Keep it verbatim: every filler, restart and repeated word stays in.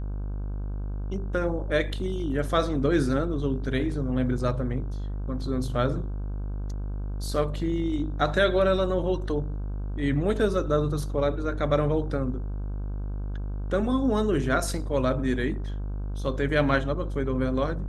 Então, é que já fazem dois anos ou três, eu não lembro exatamente quantos anos fazem. Só que até agora ela não voltou. E muitas das outras collabs acabaram voltando. Estamos há um ano já sem collab direito. Só teve a mais nova, que foi do Overlord.